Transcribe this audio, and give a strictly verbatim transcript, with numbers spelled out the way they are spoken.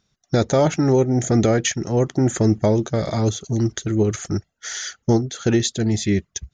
Latagen wurden vom Deutschen Orden von Balga aus unterworfen und christianisiert.